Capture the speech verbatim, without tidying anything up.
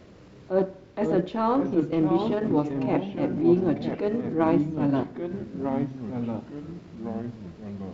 A, as a child, his ambition was capped at being a chicken rice seller.